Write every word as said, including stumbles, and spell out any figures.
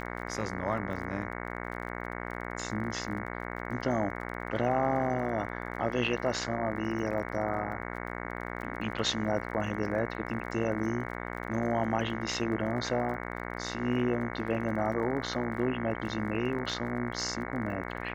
essas normas, né? Sim, sim. Então, para a vegetação ali, ela tá em proximidade com a rede elétrica, tem que ter ali uma margem de segurança, se eu não estiver enganado, ou são dois metros e meio ou são cinco metros.